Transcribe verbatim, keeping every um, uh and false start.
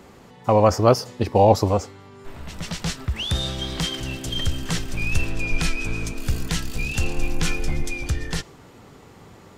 Aber weißt du was? Ich brauche auch sowas.